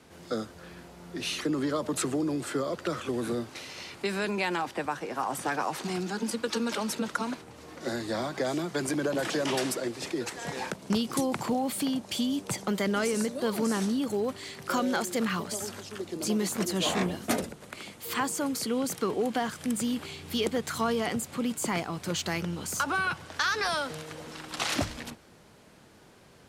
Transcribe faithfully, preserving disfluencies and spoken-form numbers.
Äh, ich renoviere ab und zu Wohnungen für Obdachlose. Wir würden gerne auf der Wache Ihre Aussage aufnehmen. Würden Sie bitte mit uns mitkommen? Äh, ja, gerne, wenn Sie mir dann erklären, worum es eigentlich geht. Nico, Kofi, Pete und der neue Mitbewohner Miro kommen aus dem Haus. Sie müssen zur Schule. Fassungslos beobachten sie, wie ihr Betreuer ins Polizeiauto steigen muss. Aber Anne!